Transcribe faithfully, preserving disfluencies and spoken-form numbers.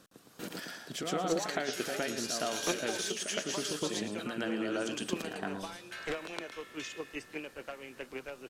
The giraffes carried the freight themselves over such treacherous footing that many were loaded to the camel.